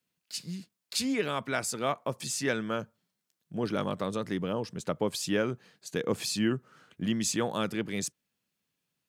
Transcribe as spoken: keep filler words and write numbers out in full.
Qui, qui remplacera officiellement, moi je l'avais entendu entre les branches, mais c'était pas officiel, c'était officieux, l'émission Entrée principale